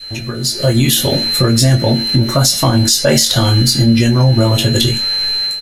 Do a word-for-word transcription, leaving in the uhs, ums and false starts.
algebras are useful, for example, in classifying spacetimes in general relativity.